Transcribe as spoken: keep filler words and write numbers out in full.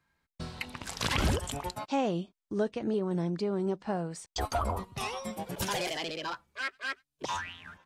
Hey, look at me when I'm doing a pose.